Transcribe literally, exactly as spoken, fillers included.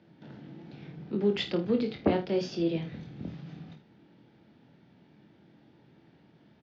будь что будет пятая серия